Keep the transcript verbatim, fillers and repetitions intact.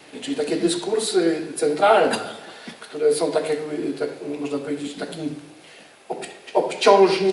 Czyli takie dyskursy centralne, które są tak jakby, tak można powiedzieć, takim ob obciążnikiem